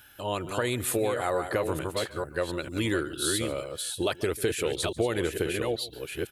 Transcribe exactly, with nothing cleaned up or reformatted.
on praying for our government, our government leaders, uh, elected officials, appointed officials.